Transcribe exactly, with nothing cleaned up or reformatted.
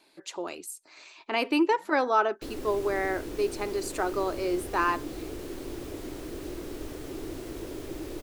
choice. And I think that for a lot of people where they tend to struggle is that